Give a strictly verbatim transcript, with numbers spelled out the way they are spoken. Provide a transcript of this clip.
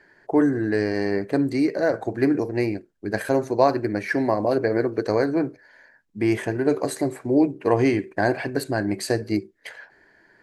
كل آه، كام دقيقة كوبليه من الأغنية، بيدخلهم في بعض، بيمشيهم مع بعض، بيعملوا بتوازن، بيخلوا لك أصلا في مود رهيب. يعني أنا بحب أسمع الميكسات دي.